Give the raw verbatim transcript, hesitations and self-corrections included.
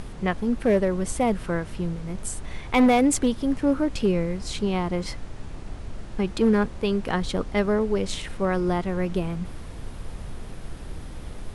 Nothing further was said for a few minutes, and then, speaking through her tears, she added, "I do not think I shall ever wish for a letter again."